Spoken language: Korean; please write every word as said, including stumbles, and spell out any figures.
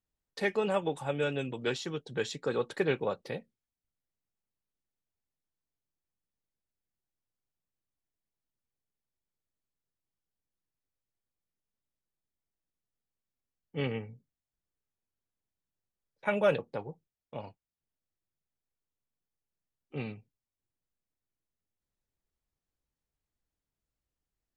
퇴근하고 가면은 뭐 몇 시부터 몇 시까지 어떻게 될 것 같아? 응, 상관이 없다고? 어, 응,